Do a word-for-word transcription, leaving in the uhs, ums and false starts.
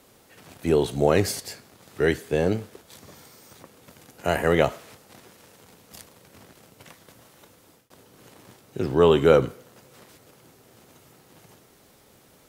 Feels moist, very thin. All right, here we go. It's really good.